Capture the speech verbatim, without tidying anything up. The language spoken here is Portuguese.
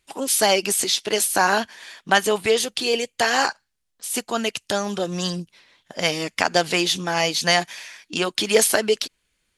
consegue se expressar, mas eu vejo que ele está se conectando a mim, é, cada vez mais, né? E eu queria saber